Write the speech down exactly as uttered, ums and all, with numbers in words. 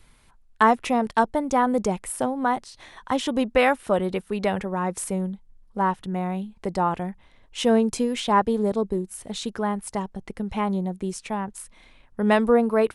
I've tramped up and down the deck so much, I shall be barefooted if we don't arrive soon," laughed Mary, the daughter, showing two shabby little boots as she glanced up at the companion of these tramps, remembering great